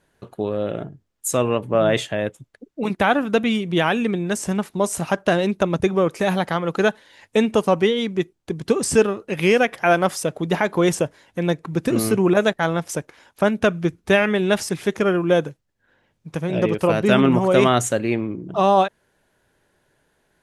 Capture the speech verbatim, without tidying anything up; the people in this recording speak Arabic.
وتصرف بقى، عيش حياتك. وانت عارف ده بي... بيعلم الناس هنا في مصر، حتى انت لما تكبر وتلاقي اهلك عملوا كده، انت طبيعي بت... بتؤثر غيرك على نفسك، ودي حاجة كويسة انك بتؤثر امم. ولادك على نفسك. فانت بتعمل نفس الفكرة لولادك. انت فاهم، ده ايوه، بتربيهم فهتعمل ان هو ايه. مجتمع سليم. اه